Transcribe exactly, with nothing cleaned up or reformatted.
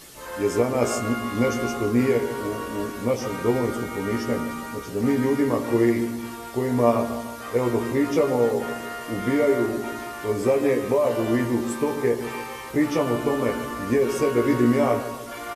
je za nas nešto što nije u, u našem domovinskom pomišljanju. Znači da mi ljudima koji, kojima, evo dok pričamo, ubijaju zadnje blago u vidu stoke, pričamo o tome gdje sebe vidim ja,